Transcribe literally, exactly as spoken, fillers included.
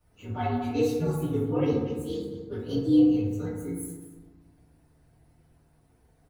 combining traditional Singaporean cuisine with Indian influences.